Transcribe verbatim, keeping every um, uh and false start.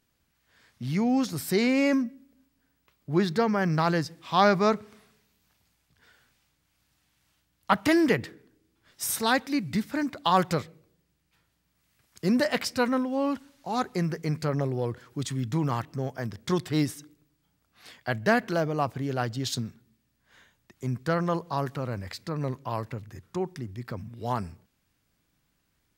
use the same wisdom and knowledge, however, attended slightly different altar in the external world or in the internal world, which we do not know. And the truth is, at that level of realization, the internal altar and external altar, they totally become one.